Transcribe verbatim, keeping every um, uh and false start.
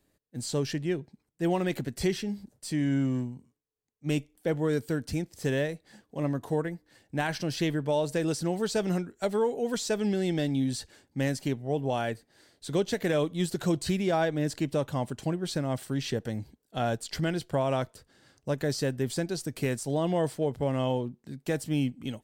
and so should you. They want to make a petition to make February the thirteenth, today, when I'm recording, National Shave Your Balls Day. Listen, over seven hundred, over, over seven million men use Manscaped worldwide. So go check it out. Use the code T D I at manscaped dot com for twenty percent off free shipping. Uh, it's a tremendous product. Like I said, they've sent us the kits. The Lawnmower four point oh gets me, you know,